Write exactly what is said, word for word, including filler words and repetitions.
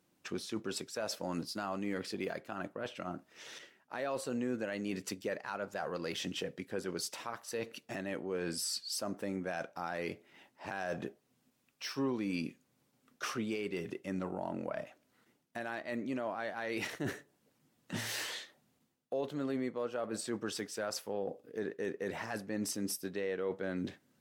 which was super successful, and it's now a New York City iconic restaurant. I also knew that I needed to get out of that relationship because it was toxic, and it was something that I had truly created in the wrong way. And I, and you know, I, I ultimately Meatball Job is super successful. It, it, it has been since the day it opened.